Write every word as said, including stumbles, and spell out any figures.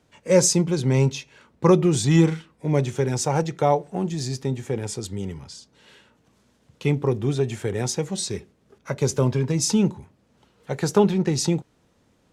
é simplesmente produzir uma diferença radical onde existem diferenças mínimas. Quem produz a diferença é você. A questão trinta e cinco. A questão trinta e cinco